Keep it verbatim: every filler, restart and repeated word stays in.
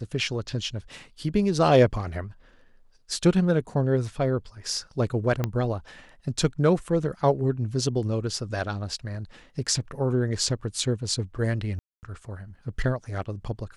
official attention of keeping his eye upon him, stood him in a corner of the fireplace, like a wet umbrella, and took no further outward and visible notice of that honest man, except ordering a separate service of brandy and water for him, apparently out of the public